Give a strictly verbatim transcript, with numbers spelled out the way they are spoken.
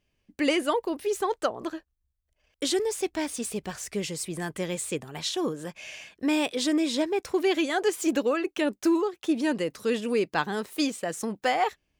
Plaisant qu'on puisse entendre. Je ne sais pas si c'est parce que je suis intéressée dans la chose, mais je n'ai jamais trouvé rien de si drôle qu'un tour qui vient d'être joué par un fils à son père